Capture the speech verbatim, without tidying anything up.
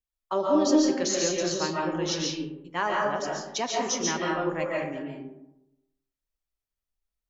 Algunes aplicacions es van corregir i d'altres ja funcionaven correctament.